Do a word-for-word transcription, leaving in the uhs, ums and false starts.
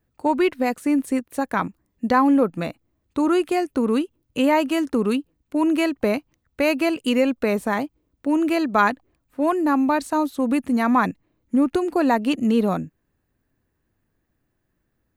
Covid vaccine ᱥᱤᱫ ᱥᱟᱠᱟᱢ download ᱢᱮ ᱛᱩᱨᱩᱭᱜᱮᱞ ᱛᱩᱨᱩᱭ ,ᱮᱭᱟᱭᱜᱮᱞ ᱛᱩᱨᱩᱭ ,ᱯᱩᱱᱜᱮᱞ ᱯᱮ ,ᱯᱮᱜᱮᱞ ᱤᱨᱟᱹᱞ ᱯᱮᱥᱟᱭ ᱯᱩᱱᱜᱮᱞ ᱵᱟᱨ ᱯᱷᱚᱱ ᱱᱚᱢᱵᱚᱨ ᱥᱟᱣ ᱥᱩᱵᱤᱫᱷ ᱧᱟᱢᱟᱱ ᱧᱩᱛᱩᱢ ᱠᱚ ᱞᱟᱹᱜᱤᱫ ᱱᱤᱨᱳᱱ ᱾